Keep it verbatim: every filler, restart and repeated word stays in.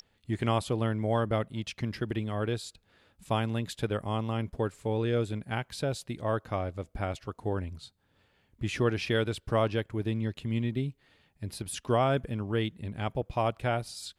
You can also learn more about each contributing artist, find links to their online portfolios, and access the archive of past recordings. Be sure to share this project within your community and subscribe and rate in Apple Podcasts,